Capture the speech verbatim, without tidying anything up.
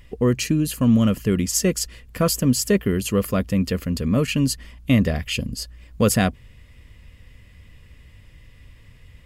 or choose from one of thirty-six custom stickers reflecting different emotions and actions. WhatsApp